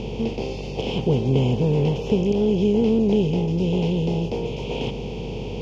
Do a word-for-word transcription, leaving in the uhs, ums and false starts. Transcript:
Whenever I feel you near me.